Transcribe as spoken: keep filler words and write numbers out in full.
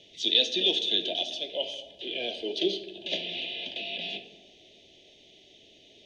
Zuerst die Luftfilter ab. Take off the air filters.